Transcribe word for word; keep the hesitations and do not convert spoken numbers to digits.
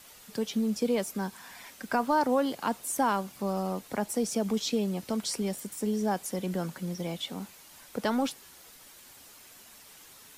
Это очень интересно. Какова роль отца в процессе обучения, в том числе социализации ребенка незрячего? Потому что